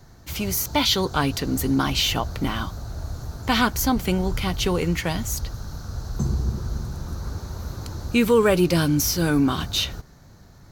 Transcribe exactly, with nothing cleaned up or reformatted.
A few special items in my shop now. Perhaps something will catch your interest. You've already done so much.